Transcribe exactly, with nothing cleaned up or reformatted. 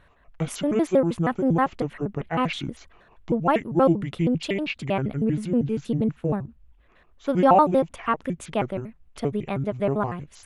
As soon as there was nothing left of her but ashes, the white robe became changed again and resumed his human form. So they all lived happily together till the end of their lives.